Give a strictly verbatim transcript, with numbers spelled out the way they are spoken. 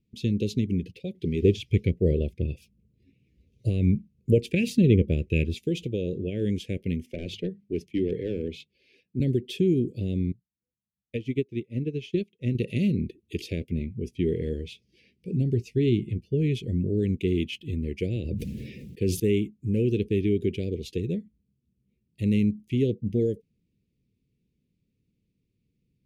in doesn't even need to talk to me. They just pick up where I left off. Um, what's fascinating about that is, first of all, wiring's happening faster with fewer errors. Number two, um, as you get to the end of the shift, end to end, it's happening with fewer errors. But number three, employees are more engaged in their job because they know that if they do a good job, it'll stay there. And they feel more